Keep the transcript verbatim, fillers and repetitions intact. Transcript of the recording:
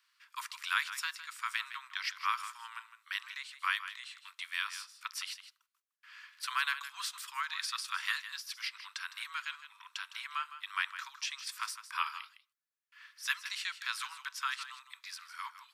Auf die gleichzeitige Verwendung der Sprachformen männlich, weiblich und divers verzichten. Zu meiner großen Freude ist das Verhältnis zwischen Unternehmerinnen und Unternehmer in meinen Coachings fast pari. Sämtliche Personenbezeichnungen in diesem Hörbuch